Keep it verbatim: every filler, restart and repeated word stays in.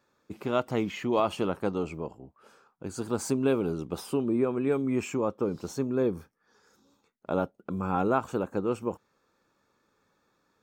לקראת הישועה של הקדוש ברוך הוא. רק צריך לשים לב לזה, בסום מיום אל יום ישועתו. אם תשים לב על המהלך של הקדוש ברוך הוא,